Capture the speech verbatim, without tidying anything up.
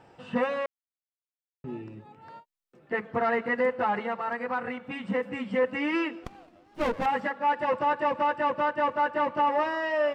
taper वाले कहते ताड़ियां मारेंगे पर रिपी छेती छेती चौथा छक्का चौथा चौथा चौथा चौथा चौथा वो